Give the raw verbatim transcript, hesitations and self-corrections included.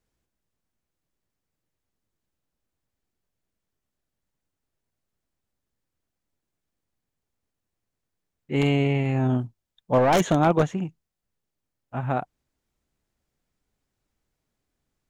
Eh, Horizon, algo así. Ajá.